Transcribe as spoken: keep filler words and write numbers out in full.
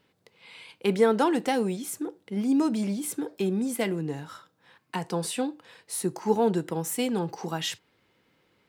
Eh bien, dans le taoïsme, l'immobilisme est mis à l'honneur. Attention, ce courant de pensée n'encourage